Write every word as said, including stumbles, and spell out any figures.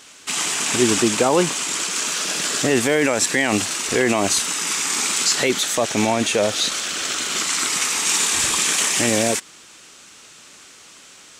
It is a big gully. It is very nice ground, very nice. There's heaps of fucking mine shafts. Anyway,